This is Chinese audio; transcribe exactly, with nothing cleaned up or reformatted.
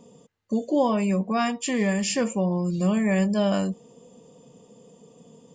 不过有关智人是否能人的